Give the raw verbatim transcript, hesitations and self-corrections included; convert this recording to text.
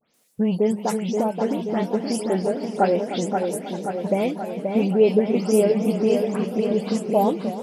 Readers Saxophone fantasy puzzle correctly. Then you'll be able to clear detailed application forms